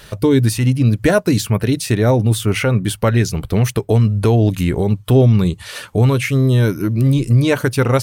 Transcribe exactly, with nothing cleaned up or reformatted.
а то и до середины пятой смотреть сериал, ну, совершенно бесполезно, потому что он долгий, он томный, он очень не, нехотя